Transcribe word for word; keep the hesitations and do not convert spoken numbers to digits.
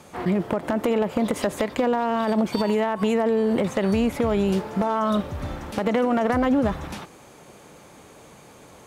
Es importante que la gente se acerque a la, a la municipalidad, pida el, el servicio y va, va a tener una gran ayuda.